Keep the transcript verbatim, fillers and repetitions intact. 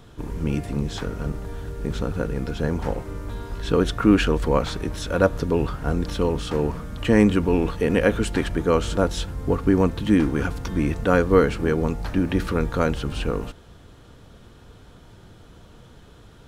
meetings and things like that in the same hall. So it's crucial for us. It's adaptable and it's also changeable in acoustics, because that's what we want to do. We have to be diverse. We want to do different kinds of shows.